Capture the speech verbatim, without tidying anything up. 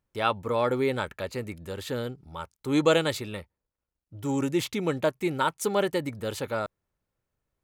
त्या ब्रॉडवे नाटकाचें दिग्दर्शन मात्तूय बरें नाशिल्लें. दूरदिश्टी म्हणटात ती नाच्च मरे त्या दिग्दर्शकाक.